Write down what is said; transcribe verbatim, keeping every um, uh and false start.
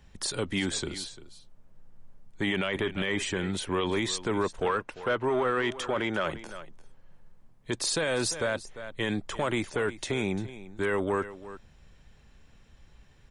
its abuses. The United Nations released the report February twenty-ninth. It says that in twenty thirteen there were